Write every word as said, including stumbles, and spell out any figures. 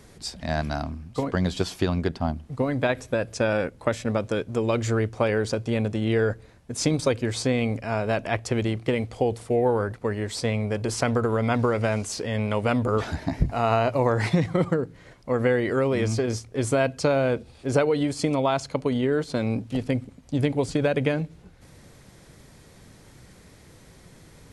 And um, spring is just feeling good time. Going back to that uh, question about the, the luxury players at the end of the year, it seems like you're seeing uh, that activity getting pulled forward, where you're seeing the December to Remember events in November uh, or, or or very early. Mm-hmm. Is is that uh, is that what you've seen the last couple of years, and do you think you think we'll see that again?